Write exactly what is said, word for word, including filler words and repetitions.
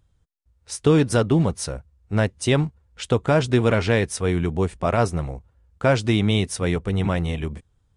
Стоит задуматься над тем, что каждый выражает свою любовь по-разному, каждый имеет свое понимание любви.